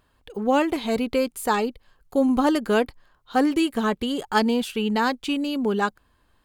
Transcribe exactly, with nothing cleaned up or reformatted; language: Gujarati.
world heritage site Kumbhalgarh, Haldighati અને શ્રીનાથજીની મુલાકાત